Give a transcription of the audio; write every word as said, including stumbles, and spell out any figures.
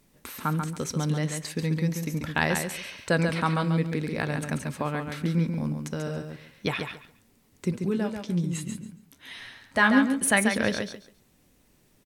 Pfand, das man lässt für den günstigen Preis, dann kann man mit Billig Airlines ganz hervorragend fliegen und äh, ja, den Urlaub genießen. Damit sage ich euch